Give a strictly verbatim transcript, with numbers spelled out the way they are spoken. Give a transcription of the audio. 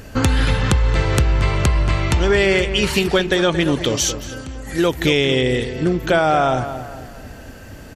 nueve y cincuenta y dos minutos. Lo que nunca